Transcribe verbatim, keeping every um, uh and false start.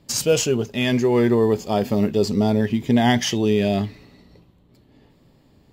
especially with Android or with iPhone, it doesn't matter. You can actually uh,